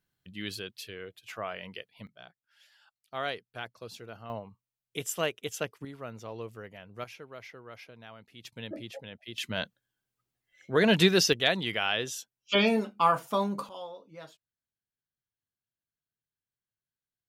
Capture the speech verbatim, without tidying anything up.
use it to to try and get him back. All right, back closer to home. It's like it's like reruns all over again. Russia, Russia, Russia. Now impeachment, impeachment, impeachment. We're gonna do this again, you guys. Shane, our phone call yesterday.